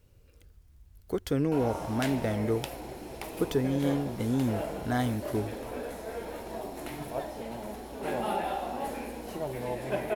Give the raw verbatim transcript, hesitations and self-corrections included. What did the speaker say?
Cotonou wɔ ɔman Dando. Cotonou yɛ Benin n'ahenkuro.